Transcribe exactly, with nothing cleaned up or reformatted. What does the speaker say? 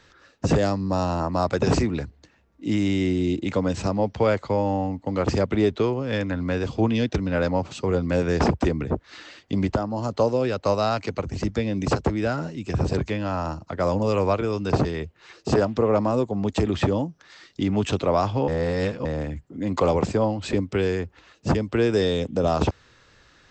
sean más, más apetecibles. Y, y comenzamos pues con, con García Prieto en el mes de junio y terminaremos sobre el mes de septiembre. Invitamos a todos y a todas que participen en dicha actividad y que se acerquen a, a cada uno de los barrios donde se, se han programado con mucha ilusión y mucho trabajo, eh, eh, en colaboración siempre, siempre de, de la